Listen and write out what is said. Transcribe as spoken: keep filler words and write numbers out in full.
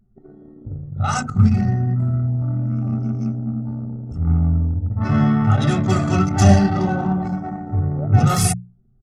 Aquí, taglio col coltello una